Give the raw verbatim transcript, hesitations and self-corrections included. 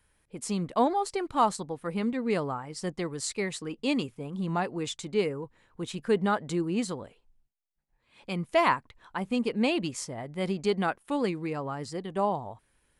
It seemed almost impossible for him to realize that there was scarcely anything he might wish to do which he could not do easily. In fact, I think it may be said that he did not fully realize it at all.